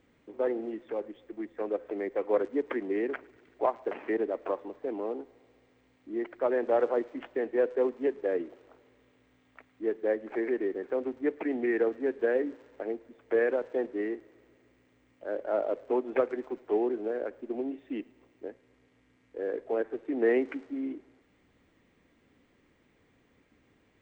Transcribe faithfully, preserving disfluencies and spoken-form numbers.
dar início à distribuição da semente agora dia primeiro, quarta-feira da próxima semana, e esse calendário vai se estender até o dia dez, dia dez de fevereiro. Então, do dia primeiro ao dia dez, a gente espera atender a, a, a todos os agricultores, né, aqui do município, né, é, com essa semente que